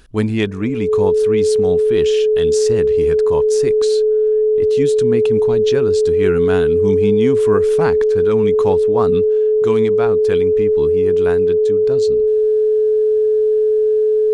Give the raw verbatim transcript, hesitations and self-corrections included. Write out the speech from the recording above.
when he had really caught three small fish and said he had caught six. It used to make him quite jealous to hear a man whom he knew for a fact had only caught one going about telling people he had landed two dozen.